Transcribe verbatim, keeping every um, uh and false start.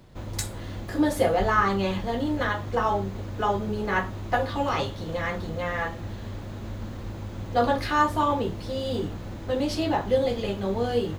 คือมันเสียเวลาไงแล้วนี่นัดเราเรามีนัดตั้งเท่าไหร่กี่งานกี่งานแล้วมันค่าซ่อมอีกพี่มันไม่ใช่แบบเรื่องเล็กๆนะเว้ย